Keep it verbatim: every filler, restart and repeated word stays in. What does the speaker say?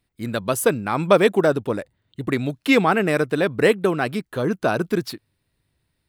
இந்த பஸ்ஸ நம்பவே கூடாது போல, இப்படி முக்கியமான நேரத்துல பிரேக் டவுன் ஆகி கழுத்த அறுத்திருச்சு.